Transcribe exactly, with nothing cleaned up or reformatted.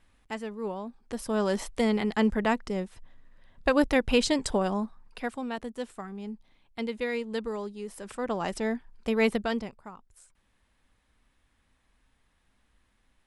As a rule, the soil is thin and unproductive, but with their patient toil, careful methods of farming, and a very liberal use of fertilizer, they raise abundant crops.